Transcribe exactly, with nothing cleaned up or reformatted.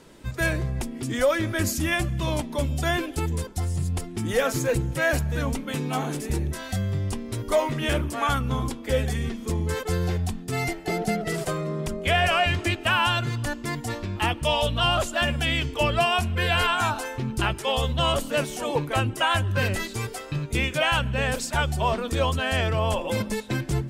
Y hoy me siento contento y acepté este homenaje con mi hermano querido. Quiero invitar a conocer mi Colombia, a conocer sus cantantes y grandes acordeoneros.